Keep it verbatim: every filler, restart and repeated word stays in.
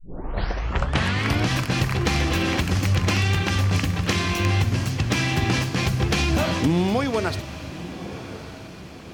Muy buenas